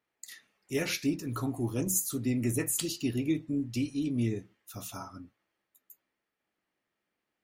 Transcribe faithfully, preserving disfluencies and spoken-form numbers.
Er steht in Konkurrenz zu den gesetzlich geregelten De-Mail-Verfahren.